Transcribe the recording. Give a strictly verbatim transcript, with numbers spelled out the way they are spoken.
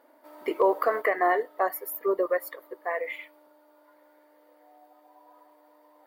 The Oakham Canal passes through the west of the parish.